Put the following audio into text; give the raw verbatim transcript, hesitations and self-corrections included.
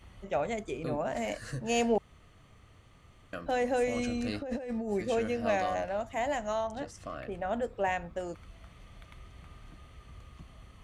chỗ nhà chị ừ. nữa, nghe mùi hơi hơi hơi hơi mùi thôi nhưng mà nó khá là ngon á, thì nó được làm từ